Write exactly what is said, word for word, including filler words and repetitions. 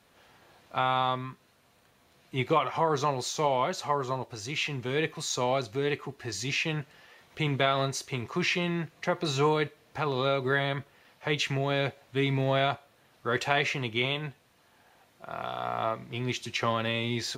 Um, you've got horizontal size, horizontal position, vertical size, vertical position, pin balance, pin cushion, trapezoid, parallelogram, H-Moyer, V-Moyer, rotation again, uh, English to Chinese,